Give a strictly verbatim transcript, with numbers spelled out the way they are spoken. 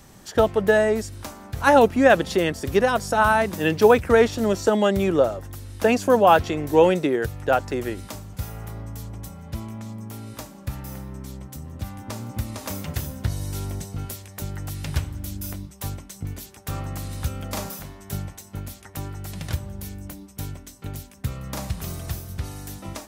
next couple of days, I hope you have a chance to get outside and enjoy creation with someone you love. Thanks for watching Growing Deer dot T V.